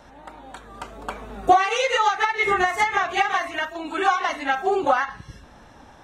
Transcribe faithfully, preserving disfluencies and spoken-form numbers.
Kwa hivyo wakati tunasema vyama zinafunguliwa ama zinafungwa,